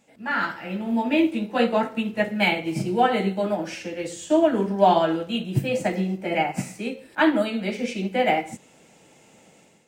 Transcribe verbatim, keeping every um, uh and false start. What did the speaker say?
Ma in un momento in cui ai corpi intermedi si vuole riconoscere solo un ruolo di difesa di interessi, a noi invece ci interessa